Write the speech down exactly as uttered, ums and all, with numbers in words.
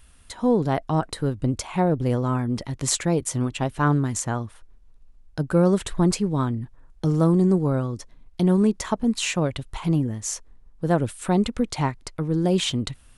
Told I ought to have been terribly alarmed at the straits in which I found myself. A girl of twenty-one, alone in the world, and only twopence short of penniless, without a friend to protect, a relation to